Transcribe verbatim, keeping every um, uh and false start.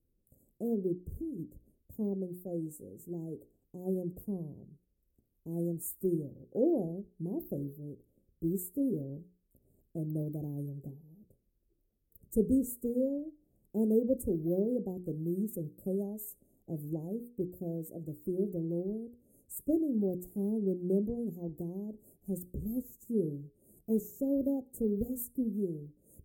and repeat calming phrases like, I am calm, I am still, or my favorite, be still and know that I am God. To be still, unable to worry about the needs and chaos of life because of the fear of the Lord, spending more time remembering how God has blessed you and showed up to rescue you,